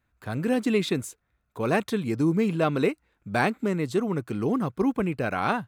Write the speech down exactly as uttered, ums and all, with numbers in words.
Congratulations! Collateral எதுவுமே இல்லாமலே bank manager உனக்கு லோன் அப்ரூவ் பண்ணிட்டாரா?